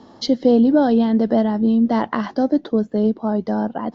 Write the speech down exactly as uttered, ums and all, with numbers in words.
فعلی به آینده برویم در اهداف توسعه پایدار ردیف